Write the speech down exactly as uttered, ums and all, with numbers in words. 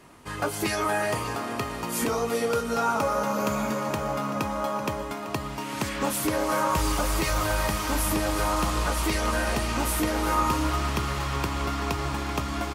I feel rain, fill me with love. I feel wrong, I feel right, I feel wrong, I feel right, I feel wrong.